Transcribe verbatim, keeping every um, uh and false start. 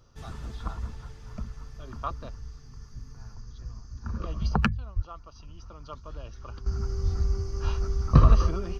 Le rifatte? Eh, hai visto che c'era un jump a sinistra e un jump a destra? Adesso